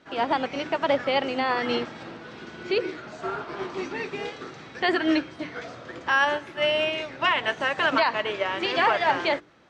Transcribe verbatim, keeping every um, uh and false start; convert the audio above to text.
O sea, no tienes que aparecer ni nada, ni... ¿Sí? Hace... Bueno, sabe con la mascarilla, ya. No sí, ya, importa. Ya, ya.